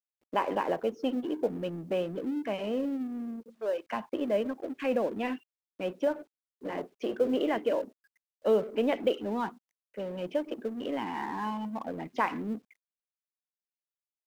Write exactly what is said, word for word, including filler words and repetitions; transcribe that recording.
đại loại là cái suy nghĩ của mình về những cái người ca sĩ đấy nó cũng thay đổi nha. Ngày trước là chị cứ nghĩ là kiểu ừ cái nhận định đúng rồi. Từ ngày trước chị cứ nghĩ là họ là chảnh,